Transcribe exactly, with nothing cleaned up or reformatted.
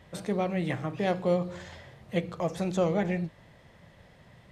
उसके बाद में यहाँ पे आपको एक ऑप्शन शो होगा